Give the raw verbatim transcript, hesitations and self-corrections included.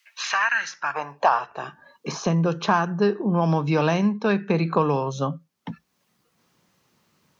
Sara è spaventata, essendo Chad un uomo violento e pericoloso.